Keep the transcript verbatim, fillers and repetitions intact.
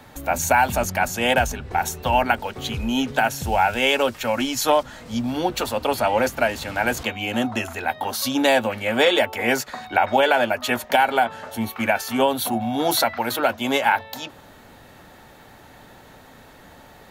Estas salsas caseras, el pastor, la cochinita, suadero, chorizo y muchos otros sabores tradicionales que vienen desde la cocina de Doña Evelia, que es la abuela de la chef Carla, su inspiración, su musa, por eso la tiene aquí